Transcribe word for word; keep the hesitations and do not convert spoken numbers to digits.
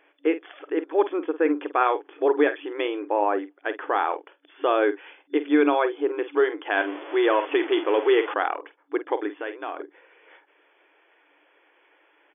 it's important to think about what we actually mean by a crowd. So if you and I in this room, Ken, we are two people, are we a crowd? We'd probably say no.